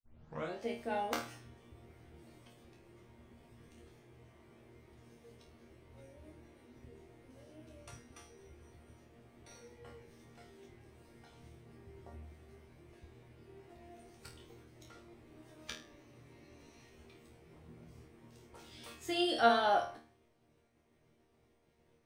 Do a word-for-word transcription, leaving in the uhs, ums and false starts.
We'll take out see uh